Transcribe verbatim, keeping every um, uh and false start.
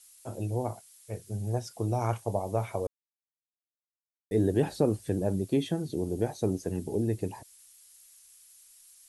آه، اللي هو آآ الناس كلّها عارفة بعضها حوا اللي بيحصل في الapplications واللي بيحصل زي ما باقول لِك الح